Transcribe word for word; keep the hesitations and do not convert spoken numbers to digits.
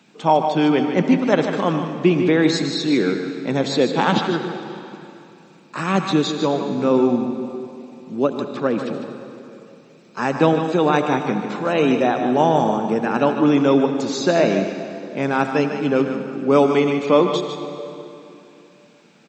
talked to, and, and people that have come being very sincere and have said, Pastor, I just don't know what to pray for. I don't feel like I can pray that long, and I don't really know what to say. And I think, you know, well-meaning folks